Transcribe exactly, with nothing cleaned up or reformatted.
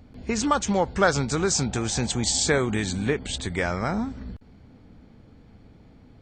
He's much more pleasant to listen to since we sewed his lips together.